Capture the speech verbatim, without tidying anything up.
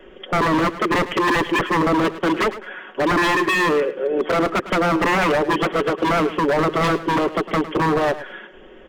автограф менен телефондон айткан жок. Анан энди провокацияландырбай, агуу жасаган ушул ала талаптын токтолуп турууга